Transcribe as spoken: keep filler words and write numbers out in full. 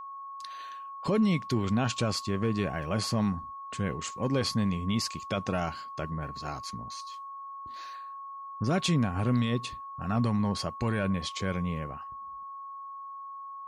Chodník tu už našťastie vedie aj lesom, čo je už v odlesnených nízkych Tatrách takmer vzácnosť. Začína hrmieť a nado mnou sa poriadne zčernieva.